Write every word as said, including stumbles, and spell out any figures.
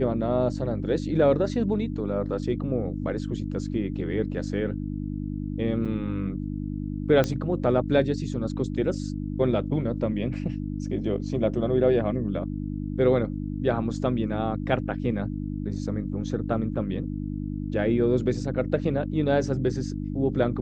que van a San Andrés. Y la verdad sí es bonito, la verdad sí hay como varias cositas que, que ver, que hacer. Em, pero así como tal la playa, sí zonas costeras, con la tuna también. Es que yo sin la tuna no hubiera viajado a ningún lado. Pero bueno, viajamos también a Cartagena, precisamente a un certamen también. Ya he ido dos veces a Cartagena y una de esas veces hubo plan